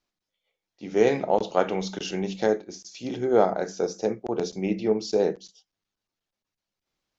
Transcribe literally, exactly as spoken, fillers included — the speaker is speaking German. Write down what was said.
Die Wellenausbreitungsgeschwindigkeit ist viel höher als das Tempo des Mediums selbst.